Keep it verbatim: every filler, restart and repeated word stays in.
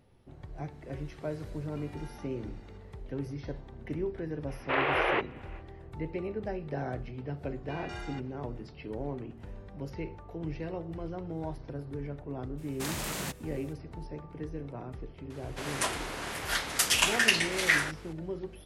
a, a gente faz o congelamento do sêmen. Então existe a criopreservação do sêmen. Dependendo da idade e da qualidade seminal deste homem, você congela algumas amostras do ejaculado dele e aí você consegue preservar a fertilidade dele. Na mulher existem algumas opções.